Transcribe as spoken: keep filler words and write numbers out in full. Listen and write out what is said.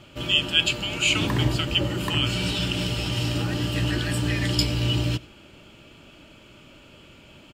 Bonito, é tipo um shopping, só que por fora.